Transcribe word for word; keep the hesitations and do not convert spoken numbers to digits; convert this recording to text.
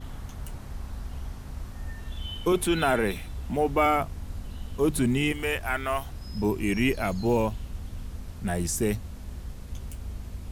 Otu narị mụbaa otu n'ime anọ bụ iri abụọ na ise.